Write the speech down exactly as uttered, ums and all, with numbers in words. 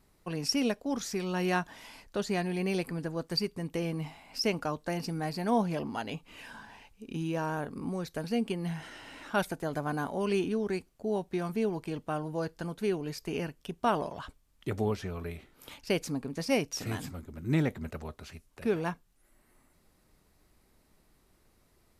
Olin sillä kurssilla ja tosiaan yli neljäkymmentä vuotta sitten tein sen kautta ensimmäisen ohjelmani. Ja muistan senkin, haastateltavana oli juuri Kuopion viulukilpailun voittanut viulisti Erkki Palola. Ja vuosi oli? seitsemänkymmentäseitsemän. seitsemänkymmentä, neljäkymmentä vuotta sitten. Kyllä.